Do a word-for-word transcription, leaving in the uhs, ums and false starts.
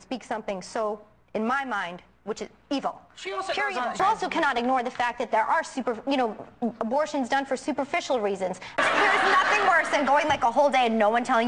speak something so, in my mind, which is evil. She also, Pure evil. She also cannot ignore the fact that there are super, you know, abortions done for superficial reasons. There's nothing worse than going like a whole day and no one telling you